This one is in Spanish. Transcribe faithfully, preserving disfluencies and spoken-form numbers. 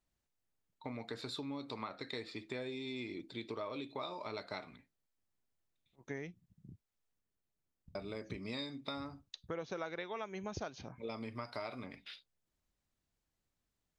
como que ese zumo de tomate que hiciste ahí triturado, licuado, a la carne. Ok. Darle pimienta, Pero se le agrego la misma salsa. a la misma carne.